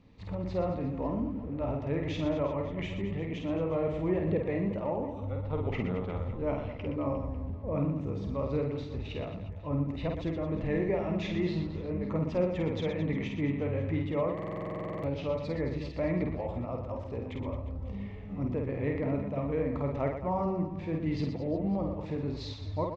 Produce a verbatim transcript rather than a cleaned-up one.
Konzert in Bonn, und da hat Helge Schneider Orgel gespielt. Helge Schneider war ja früher in der Band auch. Ja, das habe ich auch schon gehört, ja. Ja, genau. Und das war sehr lustig, ja. Und ich habe sogar mit Helge anschließend eine Konzerttour zu Ende gespielt bei der Pete York, weil Schlagzeuger sich das Bein gebrochen hat auf der Tour. Und der Helge hat, da wir in Kontakt waren für diese Proben und auch für das Rock